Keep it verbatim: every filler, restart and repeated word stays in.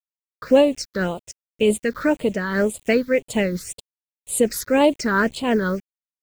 Quote. Is the crocodile's favorite toast. Subscribe to our channel.